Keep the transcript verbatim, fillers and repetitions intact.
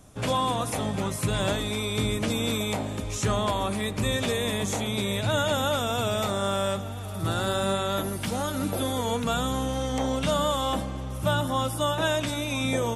عباس حسینی شاه دل شیعه من كنت مولا فهذا علی